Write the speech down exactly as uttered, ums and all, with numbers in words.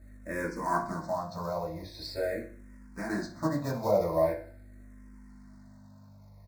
As Arthur Fonzarelli used to say, that is pretty good weather, right?